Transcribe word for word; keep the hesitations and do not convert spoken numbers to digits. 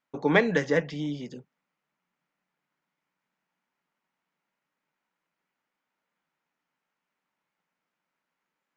dokumen udah jadi gitu.